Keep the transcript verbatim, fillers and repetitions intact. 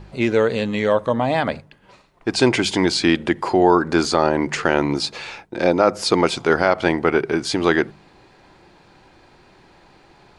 either in New York or Miami. It's interesting to see decor design trends, and not so much that they're happening, but it, it seems like it